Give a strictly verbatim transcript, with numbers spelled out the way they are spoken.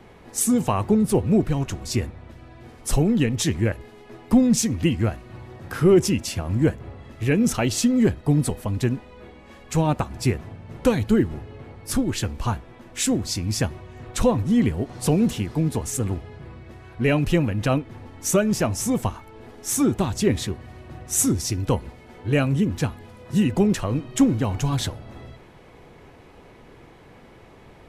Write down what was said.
司法工作目标主线：从严治院、公信立院、科技强院、人才兴院工作方针，抓党建、带队伍、促审判、树形象、创一流总体工作思路。两篇文章，三项司法、四大建设、四行动、两硬仗、一工程重要抓手。